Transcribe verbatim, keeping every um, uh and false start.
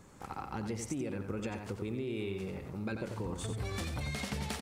a, a gestire il progetto, quindi un bel percorso.